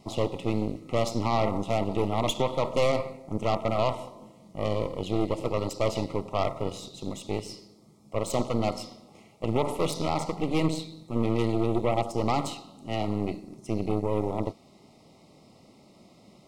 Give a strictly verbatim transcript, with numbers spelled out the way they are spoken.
Right between pressing hard and trying to do an honest work up there and dropping off uh, is really difficult in Spicing Croke Park because there's so much space. But it's something that's it worked for us in the last couple of games when we really, really got after the match and we seemed to be where we wanted.